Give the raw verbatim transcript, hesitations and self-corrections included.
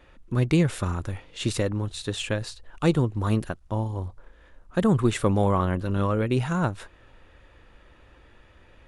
"My dear father," she said, much distressed, "I don't mind at all. I don't wish for more honour than I already have."